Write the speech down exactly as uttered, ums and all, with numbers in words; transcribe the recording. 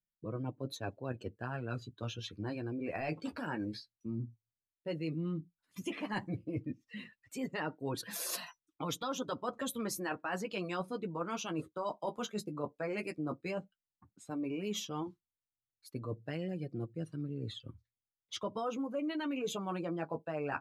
Μπορώ να πω ότι σε ακούω αρκετά, αλλά όχι τόσο συχνά για να μην λέει «Ε, τι κάνεις, mm. παιδί μου, τι κάνεις, τι δεν ακούς». Ωστόσο το podcast του με συναρπάζει και νιώθω ότι μπορώ να σου ανοιχτώ όπως και στην κοπέλα για την οποία θα μιλήσω. Στην κοπέλα για την οποία θα μιλήσω. Σκοπός μου δεν είναι να μιλήσω μόνο για μια κοπέλα.